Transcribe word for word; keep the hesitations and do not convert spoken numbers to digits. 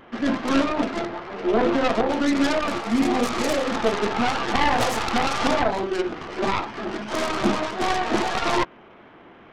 This blue was there holding there. He was good, but it's not called. It's not called. It's dropped.